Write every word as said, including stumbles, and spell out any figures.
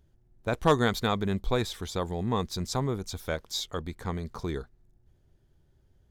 That program's now been in place for several months, and some of its effects are becoming clear.